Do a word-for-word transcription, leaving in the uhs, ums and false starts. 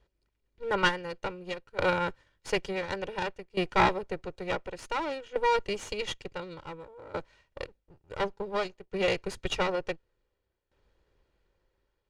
на мене, там, як е, всякі енергетики і кава, типу, то я перестала їх вживати, і сішки, там, або е, алкоголь, типу, я якось почала так